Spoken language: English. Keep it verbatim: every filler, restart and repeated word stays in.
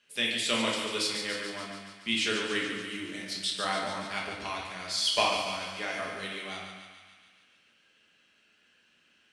Thank you so much for listening, everyone. Be sure to rate, review, and subscribe on Apple Podcasts, Spotify, the iHeartRadio app.